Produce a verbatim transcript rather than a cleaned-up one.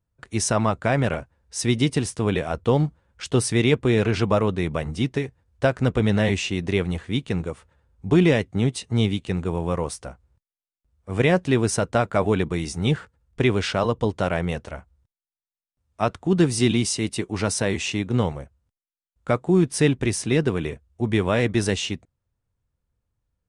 и сама камера свидетельствовали о том, что свирепые рыжебородые бандиты, так напоминающие древних викингов, были отнюдь не викингового роста. Вряд ли высота кого-либо из них превышала полтора метра. Откуда взялись эти ужасающие гномы? Какую цель преследовали, убивая беззащитных?